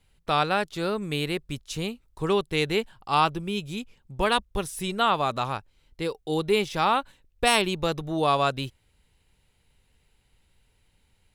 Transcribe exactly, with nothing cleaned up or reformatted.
अस्पताला च मेरे पिच्छें खड़ोते दे आदमी गी बड़ा परसीना आवा दा हा ते ओह्‌दे शा भैड़ी बदबू आवा दी।